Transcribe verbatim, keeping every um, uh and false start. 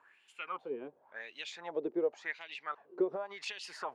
Jeszcze no czy nie? E, jeszcze nie, bo dopiero przyjechaliśmy. Kochani, cieszę się.